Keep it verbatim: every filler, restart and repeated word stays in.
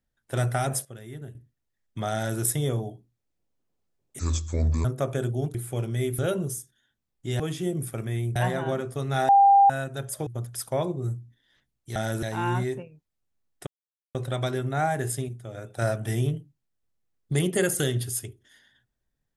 tratados por aí, né? Mas assim, eu Respondendo a tua pergunta, me formei há anos e hoje me formei. Aí agora Aham. eu tô na área da psicologia, enquanto psicólogo, né? E mas Ah, aí sim. tô trabalhando na área, assim, tá, tá bem, bem interessante, assim.